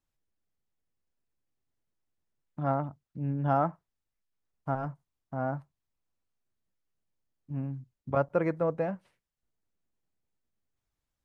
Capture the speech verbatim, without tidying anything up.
हाँ। हम्म, हाँ। हाँ। हाँ। हम्म बहत्तर कितने होते हैं?